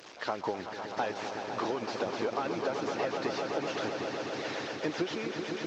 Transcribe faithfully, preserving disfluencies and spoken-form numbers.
Erkrankung als Grund dafür an. Das ist heftig umstritten. Inzwischen